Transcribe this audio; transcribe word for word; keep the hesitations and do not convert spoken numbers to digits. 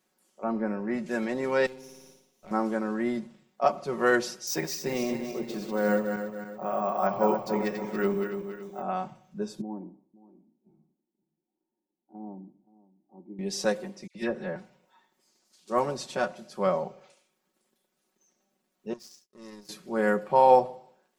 but I'm going to read them anyway. And I'm going to read up to verse sixteen, which is where uh, I hope to get through uh, this morning. Um, I'll give you a second to get there. Romans chapter twelve. This is where Paul